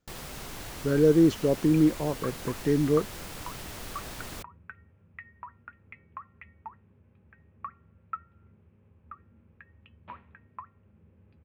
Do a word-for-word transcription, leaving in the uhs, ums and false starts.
Valerie is dropping me off at Petain Road.